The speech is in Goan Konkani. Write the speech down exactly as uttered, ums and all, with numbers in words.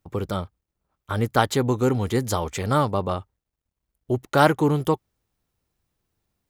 वापरतां आनी ताचे बगर म्हजें जावचें ना, बाबा. उपकार करून तो